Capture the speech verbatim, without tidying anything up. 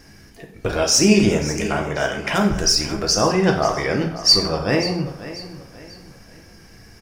Brasilien gelang mit einem Kantersieg über Saudi-Arabien souverän.